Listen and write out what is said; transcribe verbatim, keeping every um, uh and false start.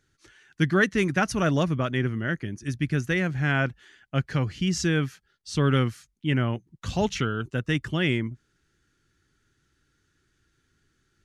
The great thing, that's what I love about Native Americans, is because they have had a cohesive sort of, you know, culture that they claim